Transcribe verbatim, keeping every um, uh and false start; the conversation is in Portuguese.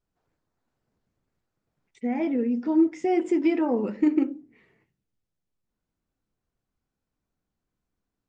Sério? E como que você se virou?